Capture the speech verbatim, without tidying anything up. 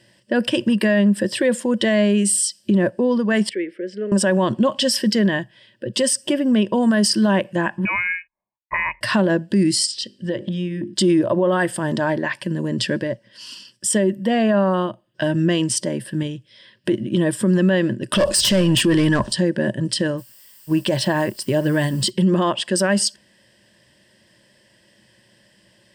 They'll keep me going for three or four days, you know, all the way through for as long as I want, not just for dinner, but just giving me almost like that colour boost that you do. Well, I find I lack in the winter a bit. So they are a mainstay for me. But, you know, from the moment the clocks change really in October until we get out the other end in March, because I...